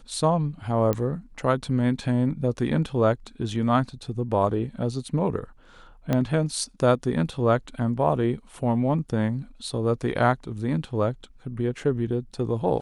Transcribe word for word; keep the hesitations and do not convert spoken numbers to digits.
Some, however, tried to maintain that the intellect is united to the body as its motor, and hence that the intellect and body form one thing, so that the act of the intellect could be attributed to the whole.